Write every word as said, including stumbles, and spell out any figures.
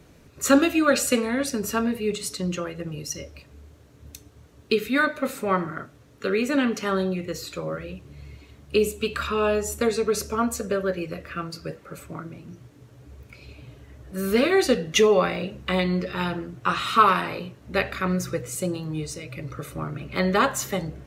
Some of you are singers and some of you just enjoy the music. If you're a performer, the reason I'm telling you this story is because there's a responsibility that comes with performing. There's a joy and um, a high that comes with singing music and performing, and that's fantastic.